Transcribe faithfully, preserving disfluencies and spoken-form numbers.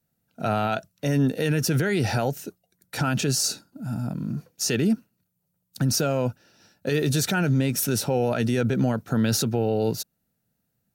Uh, and, and it's a very health conscious um, city. And so it just kind of makes this whole idea a bit more permissible.